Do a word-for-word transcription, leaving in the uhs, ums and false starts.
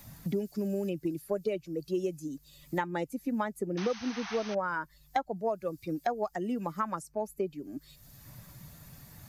dunkunu ne penifo de adwumade yedi na Maitifi Mantem no mabunu dodo no a ekobo odompem ewo Aliu Mahama Sports Stadium